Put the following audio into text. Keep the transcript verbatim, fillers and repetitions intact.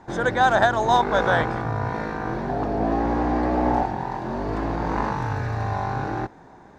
Should have got ahead of lump, I think.